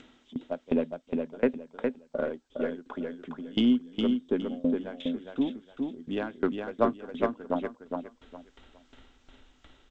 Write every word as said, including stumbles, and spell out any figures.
qui s'appelle Adresse, euh, qui a le prix le prix, qui c'est là tout, eh bien je présente, je présente, je présente.